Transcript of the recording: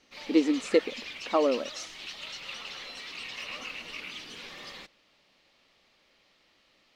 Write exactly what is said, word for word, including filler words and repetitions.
It is insipid, colorless.